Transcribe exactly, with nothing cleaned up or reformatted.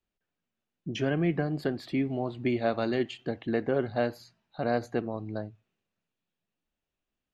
Jeremy Duns and Steve Mosby have alleged that Leather has harassed them online.